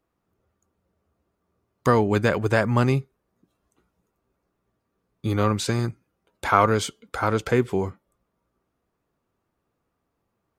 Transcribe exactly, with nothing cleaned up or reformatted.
Bro, with that with that money, you know what I'm saying? Powder's powder's paid for.